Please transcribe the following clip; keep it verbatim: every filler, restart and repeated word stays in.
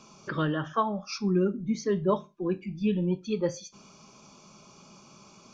Il intègre la Fachhochschule Düsseldorf pour étudier le métier d'assistant.